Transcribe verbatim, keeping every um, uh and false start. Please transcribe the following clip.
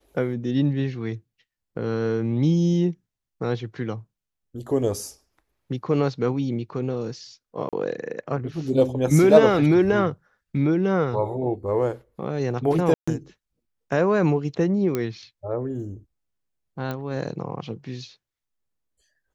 Ah, Medellin, bien joué. Euh, Mi... Ah, j'ai plus là. Mykonos. Mykonos, bah oui, Mykonos. Oh ouais, ah le Il faut de la fou. première syllabe, Melun, après je te dis. Melun, Melun. Bravo, bah ouais. Ouais, il y en a plein en Mauritanie. fait. Ah ouais, Mauritanie, wesh. Ah oui. Ah ouais, non, j'abuse.